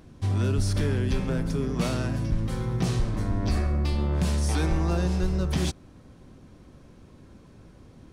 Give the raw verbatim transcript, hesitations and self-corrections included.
That'll scare you back to life. Send lightning up your